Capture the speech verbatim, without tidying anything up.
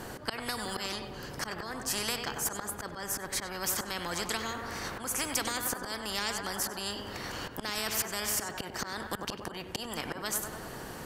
कर्ण मुवेल खरगोन जिले का समस्त बल सुरक्षा व्यवस्था में मौजूद रहा। मुस्लिम जमात सदर नियाज मंसूरी, नायब सदर साकिर खान, उनकी पूरी टीम ने व्यवस्था